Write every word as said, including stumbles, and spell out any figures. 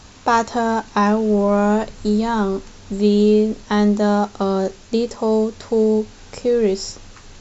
but I was young then and a little too curious.